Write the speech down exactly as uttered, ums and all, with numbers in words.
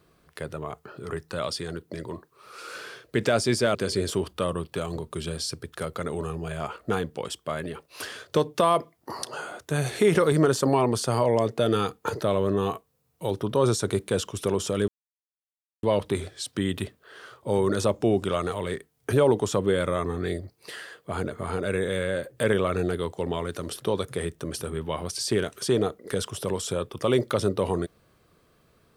mikä tämä yrittäjäasia nyt niin kuin pitää sisältä ja siihen suhtaudut ja onko kyseessä pitkäaikainen unelma ja näin poispäin. Ja, totta, hiihdon ihmeellisessä maailmassahan ollaan tänä talvena oltu toisessakin keskustelussa, eli Vauhti Speedi Oyn Esa Puukilainen oli joulukuussa vieraana, niin vähän, vähän eri, erilainen näkökulma oli tämmöistä tuotekehittämistä hyvin vahvasti siinä, siinä keskustelussa ja tota, linkkaan sen tuohon. Niin